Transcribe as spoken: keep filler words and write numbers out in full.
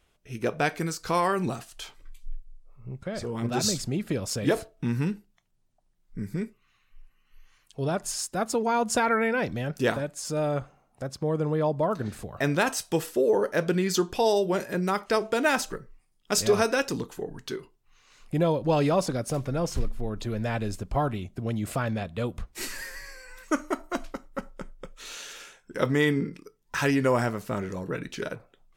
he got back in his car and left. Okay. So well, that just, makes me feel safe. Yep. Mm-hmm. Mm-hmm. Well, that's that's a wild Saturday night, man. Yeah. That's uh, that's more than we all bargained for. And that's before Ebenezer Paul went and knocked out Ben Askren. I still yeah. had that to look forward to. You know, well, you also got something else to look forward to, and that is the party when you find that dope. I mean, how do you know I haven't found it already, Chad?